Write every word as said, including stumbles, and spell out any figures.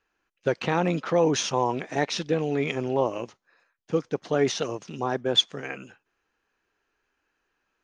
The Counting Crows song "Accidentally in Love" took the place of "My Best Friend".